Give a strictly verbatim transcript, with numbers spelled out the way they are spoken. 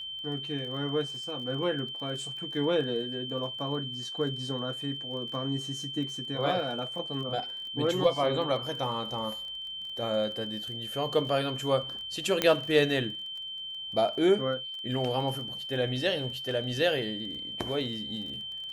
OK, ouais, ouais, c'est ça. Bah, ouais, le pro surtout que, ouais, le le dans leurs paroles, ils disent quoi? Ils disent: «On l'a fait pour, heu, par nécessité» et cetera. Ouais, À la fin, tu en as bah, mais ouais, tu non, vois, par c'est exemple, après, t'as un- t'as un- t'as- t'as des trucs différents. Comme par exemple, tu vois, si tu regardes P N L, bah eux, ouais. ils l'ont vraiment fait pour quitter la misère. Ils ont quitté la misère et, ils- tu vois, ils, ils-